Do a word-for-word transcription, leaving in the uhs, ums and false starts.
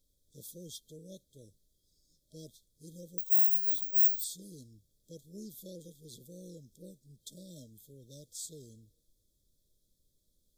the first director, but he never felt it was a good scene. But we felt it was a very important time for that scene.